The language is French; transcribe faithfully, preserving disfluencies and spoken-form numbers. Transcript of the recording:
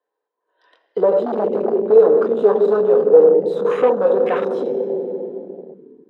La ville est découpée en plusieurs zones urbaines sous forme de quartiers.